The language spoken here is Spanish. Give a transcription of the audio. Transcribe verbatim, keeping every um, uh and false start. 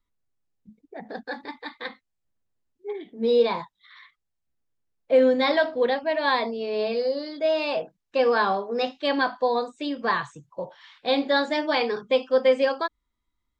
Mira, es una locura, pero a nivel de que wow, un esquema Ponzi básico. Entonces, bueno, te, te sigo